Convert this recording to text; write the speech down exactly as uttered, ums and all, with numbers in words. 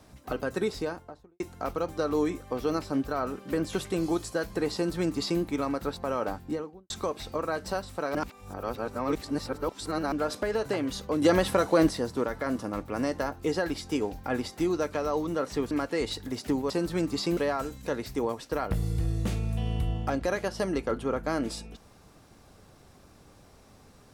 El Patrícia ha assolit a prop de l'ull o zona central vents sostinguts de tres-cents vint-i-cinc quilòmetres per hora i alguns cops o ratxes fregant. L'espai de temps on hi ha més freqüències d'huracans en el planeta és a l'estiu, a l'estiu de cada un dels seus mateix, l'estiu dos-cents vint-i-cinc real que l'estiu austral. Encara que sembli que els huracans